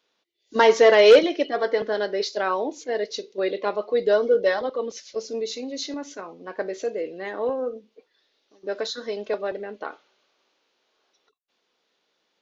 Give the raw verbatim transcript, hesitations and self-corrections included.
Mas era ele que estava tentando adestrar a onça? Era tipo, ele estava cuidando dela como se fosse um bichinho de estimação na cabeça dele, né? Ô, meu cachorrinho que eu vou alimentar.